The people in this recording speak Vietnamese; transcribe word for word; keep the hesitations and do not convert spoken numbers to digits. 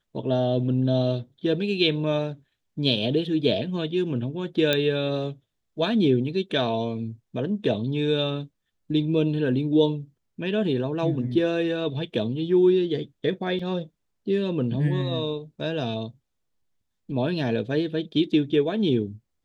hoặc là mình ờ, chơi mấy cái game ờ, nhẹ để thư giãn thôi, chứ mình không có chơi ờ, quá nhiều những cái trò mà đánh trận như ờ, Liên Minh hay là Liên Quân. Mấy đó thì lâu lâu mình Ừ. chơi uh, một hai trận cho vui giải giải khuây thôi, chứ mình không có Ừ. ờ, phải là mỗi ngày là phải phải chỉ tiêu chơi quá nhiều.